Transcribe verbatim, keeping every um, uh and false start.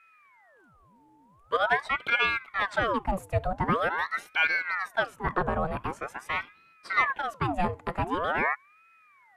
Передача перед начальник Института военной истории Министерства обороны СССР, член-корреспондент Академии